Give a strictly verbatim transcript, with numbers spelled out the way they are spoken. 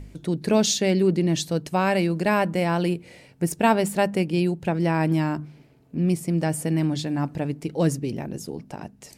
Tu troše, ljudi nešto otvaraju, grade, ali bez prave strategije i upravljanja mislim da se ne može napraviti ozbiljan rezultat.